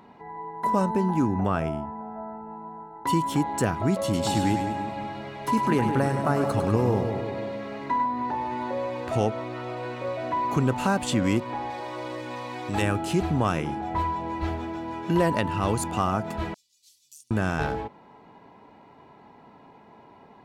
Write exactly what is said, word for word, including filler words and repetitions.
ความเป็นอยู่ใหม่ที่คิดจากวิถีชีวิตที่เปลี่ยนแปลงไปของโลกพบคุณภาพชีวิตแนวคิดใหม่ Land and House Park นา